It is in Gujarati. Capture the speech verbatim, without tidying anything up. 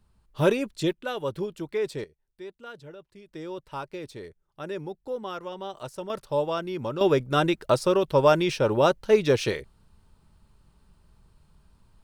હરીફ જેટલા વધુ ચૂકે છે, તેટલા ઝડપથી તેઓ થાકે છે અને મુક્કો મારવામાં અસમર્થ હોવાની મનોવૈજ્ઞાનિક અસરો થવાની શરૂઆત થઈ જશે.